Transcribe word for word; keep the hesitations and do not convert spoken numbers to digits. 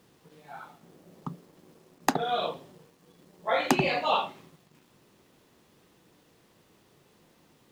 Yeah. So, right here, look.